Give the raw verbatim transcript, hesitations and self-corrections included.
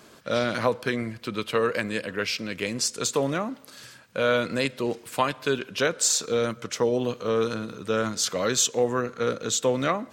uh, helping to deter any aggression against Estonia. Uh, NATO fighter jets uh, patrol uh, the skies over uh, Estonia.